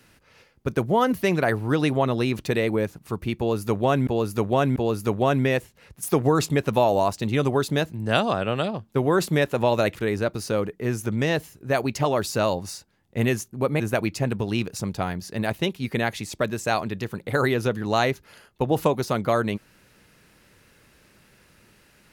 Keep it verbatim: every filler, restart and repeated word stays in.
But the one thing that I really want to leave today with for people is the one is the one is the one myth. It's the worst myth of all, Austin. Do you know the worst myth? No, I don't know. The worst myth of all that I today's episode is the myth that we tell ourselves, and is what makes is that we tend to believe it sometimes. And I think you can actually spread this out into different areas of your life, but we'll focus on gardening.